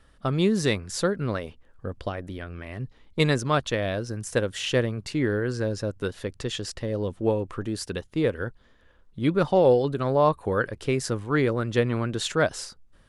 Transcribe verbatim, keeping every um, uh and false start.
"Amusing, certainly," replied the young man, inasmuch as, instead of shedding tears as at the fictitious tale of woe produced at a theatre, you behold in a law court a case of real and genuine distress.